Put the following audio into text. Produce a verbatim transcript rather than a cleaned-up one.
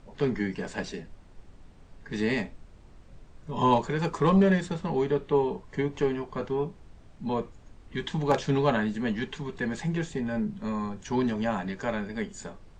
없던 교육이야 사실. 그지? 어 그래서 그런 면에 있어서는 오히려 또 교육적인 효과도 뭐 유튜브가 주는 건 아니지만 유튜브 때문에 생길 수 있는 어, 좋은 영향 아닐까라는 생각이 있어.